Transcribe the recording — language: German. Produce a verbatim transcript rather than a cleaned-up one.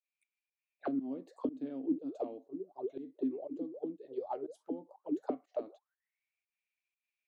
Erneut konnte er untertauchen und lebte im Untergrund in Johannesburg und Kapstadt.